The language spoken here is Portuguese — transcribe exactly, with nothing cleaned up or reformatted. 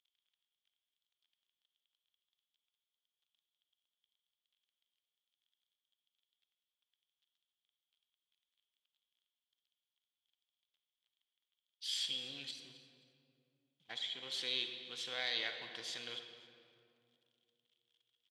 Sim, sim. Acho que você você vai acontecendo